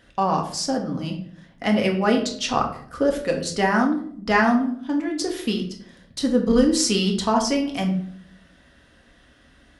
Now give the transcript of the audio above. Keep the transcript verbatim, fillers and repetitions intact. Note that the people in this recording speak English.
off suddenly, and a white chalk cliff goes down, down hundreds of feet to the blue sea, tossing and